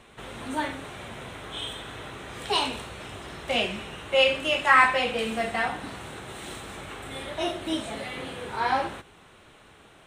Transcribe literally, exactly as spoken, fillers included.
one ten ten ten के कहाँ पे टेन बताओ एक और